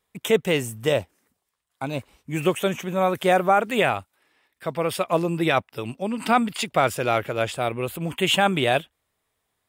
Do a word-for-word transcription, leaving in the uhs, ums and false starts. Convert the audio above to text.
Kepez'de hani yüz doksan üç bin liralık yer vardı ya, kaparası alındı yaptığım. Onun tam bitişik parseli arkadaşlar burası. Muhteşem bir yer.